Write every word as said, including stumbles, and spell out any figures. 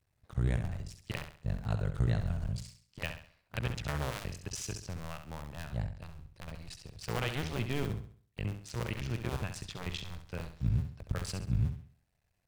Koreanized, yeah, than other Korean learners. Yeah, I've internalized this system a lot more now yeah. than, than I used to. So what I usually do in so what I usually do in that situation with the mm-hmm. the person, mm-hmm.